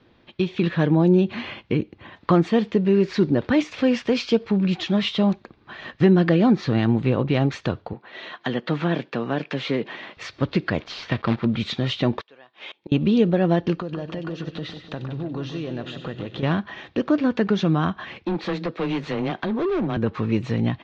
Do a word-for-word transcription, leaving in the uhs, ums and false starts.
i w Filharmonii. Koncerty były cudne. Państwo jesteście publicznością wymagającą, ja mówię o Białymstoku, ale to warto, warto się spotykać z taką publicznością, która nie bije brawa tylko dlatego, że ktoś tak długo żyje, na przykład jak ja, tylko dlatego, że ma im coś do powiedzenia albo nie ma do powiedzenia.